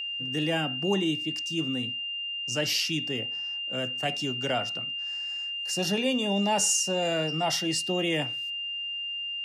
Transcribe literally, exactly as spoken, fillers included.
для более эффективной защиты э, таких граждан. К сожалению, у нас э, наша история